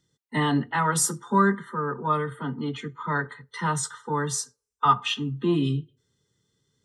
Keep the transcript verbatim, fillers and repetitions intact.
And our support for Waterfront Nature Park Task Force Option B